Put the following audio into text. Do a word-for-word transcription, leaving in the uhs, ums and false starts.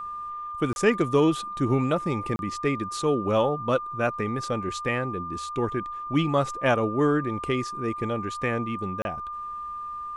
For the sake of those to whom nothing can be stated so well but that they misunderstand and distort it, we must add a word in case they can understand even that.